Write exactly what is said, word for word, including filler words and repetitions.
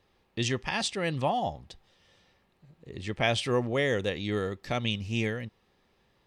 Is your pastor involved? Is your pastor aware that you're coming here?